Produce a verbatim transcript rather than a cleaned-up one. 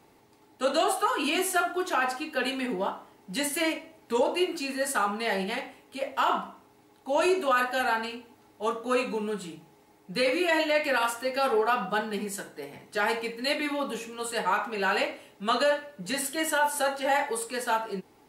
तो दोस्तों ये सब कुछ आज की कड़ी में हुआ, जिससे दो तीन चीजें सामने आई हैं कि अब कोई द्वारका रानी और कोई गुन्नू जी देवी अहल्या के रास्ते का रोड़ा बन नहीं सकते हैं। चाहे कितने भी वो दुश्मनों से हाथ मिला ले, मगर जिसके साथ सच है उसके साथ